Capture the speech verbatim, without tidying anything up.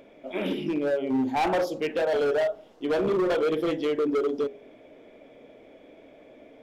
Hammers పెట్టారా లేదా ఇవన్నీ కూడా వెరిఫై చేయడం జరుగుతుంది.